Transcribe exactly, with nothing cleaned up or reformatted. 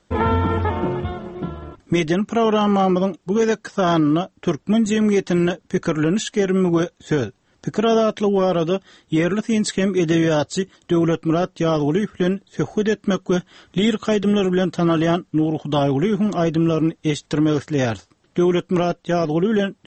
Median programmamyzyň bu gezek sanyna türkmen jemgyýetine pikirleniş germigi söz. Pikir adatly barada yerli tinçkem edebiýatçy Döwletmurat Ýazgulyw bilen söhbet etmek we lirik aýdymlar bilen tanalýan Nur Hudaýgulywyň aýdymlaryny eşitdirmek isleýär. Döwletmurat Ýazgulyw bilen